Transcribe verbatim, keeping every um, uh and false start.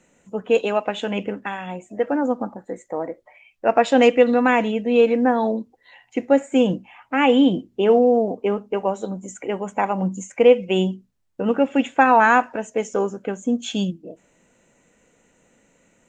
Porque eu apaixonei pelo... Ah, isso... depois nós vamos contar essa história. Eu apaixonei pelo meu marido e ele não. Tipo assim, aí eu, eu, eu, gosto muito de, eu gostava muito de escrever. Eu nunca fui de falar para as pessoas o que eu sentia.